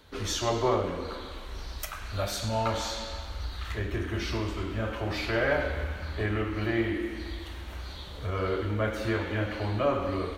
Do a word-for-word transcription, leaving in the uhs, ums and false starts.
qu'il soit bon. La semence est quelque chose de bien trop cher et le blé, euh, une matière bien trop noble